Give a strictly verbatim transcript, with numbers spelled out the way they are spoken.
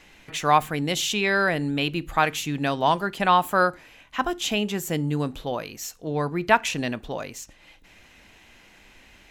you're offering this year and maybe products you no longer can offer? How about changes in new employees or reduction in employees?